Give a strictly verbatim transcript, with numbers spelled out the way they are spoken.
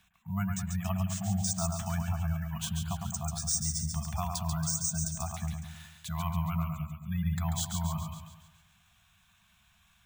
relatively unformed standpoint, having only watched him a couple of times this season, but Pau Torres, the centre-back, and Gerard Moreno, the leading goal scorer.